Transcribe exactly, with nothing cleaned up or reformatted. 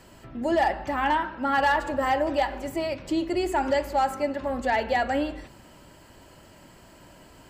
Bullet Thane Maharashtra घायल हो गया, जिसे ठीकरी सामुदायिक स्वास्थ्य केंद्र पहुंचाया गया। वहीं